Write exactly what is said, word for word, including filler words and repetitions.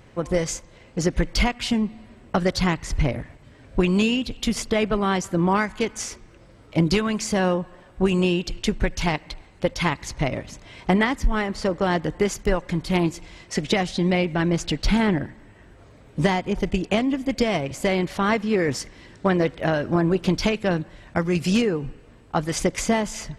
of this is a protection of the taxpayer. We need to stabilize the markets. In doing so, we need to protect the taxpayers. And that's why I'm so glad that this bill contains suggestion made by Mister Tanner that if at the end of the day, say in five years, when, the, uh, when we can take a, a review of the success